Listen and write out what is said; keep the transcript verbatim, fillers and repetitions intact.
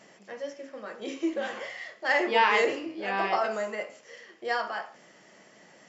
I just give her money like like I bo pian I top up with my nets ya but